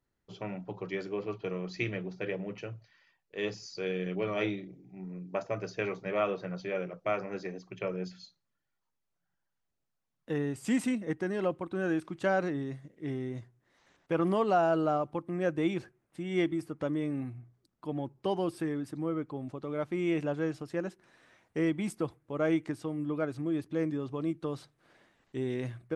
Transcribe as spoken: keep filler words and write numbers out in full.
son un poco riesgosos, pero sí me gustaría mucho. Es, eh, bueno, hay mm, bastantes cerros nevados en la ciudad de La Paz, no sé si has escuchado de esos. Eh, sí, sí, he tenido la oportunidad de escuchar, eh, eh, pero no la, la oportunidad de ir. Sí, he visto también como todo se, se mueve con fotografías, las redes sociales. He visto por ahí que son lugares muy espléndidos, bonitos. Eh,